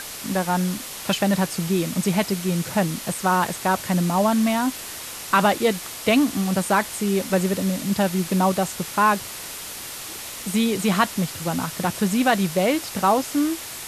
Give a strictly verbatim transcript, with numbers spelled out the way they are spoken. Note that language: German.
daran verschwendet hat zu gehen. Und sie hätte gehen können. Es war, es gab keine Mauern mehr. Aber ihr Denken, und das sagt sie, weil sie wird in dem Interview genau das gefragt, sie, sie hat nicht drüber nachgedacht. Für sie war die Welt draußen